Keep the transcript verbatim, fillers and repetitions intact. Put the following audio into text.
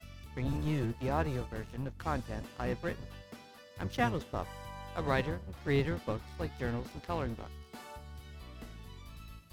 bringing you the audio version of content I have written. I'm Shadowspup, a writer and creator of books like journals and coloring books.